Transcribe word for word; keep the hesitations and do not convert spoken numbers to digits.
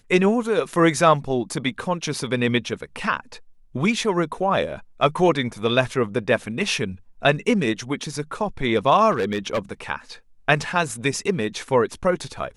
In order, for example, to be conscious of an image of a cat, we shall require, according to the letter of the definition, an image which is a copy of our image of the cat, and has this image for its prototype.